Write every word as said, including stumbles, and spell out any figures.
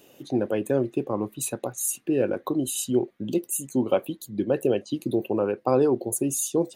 Il n'a pas été invité par l'Office à participer à la commission lexicographique de mathématiques dont on avait parlé au conseil scientifique.